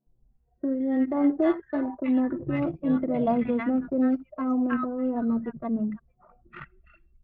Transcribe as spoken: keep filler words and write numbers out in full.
Desde entonces, el comercio entre las dos naciones ha aumentado dramáticamente.